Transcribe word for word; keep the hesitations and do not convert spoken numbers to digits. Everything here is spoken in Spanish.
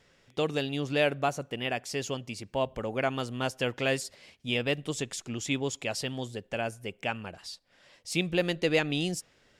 Del newsletter vas a tener acceso anticipado a programas, masterclass y eventos exclusivos que hacemos detrás de cámaras. Simplemente ve a mi Instagram,